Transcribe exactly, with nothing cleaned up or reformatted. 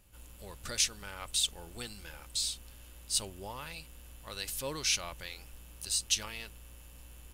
or pressure maps or wind maps. So why are they photoshopping this giant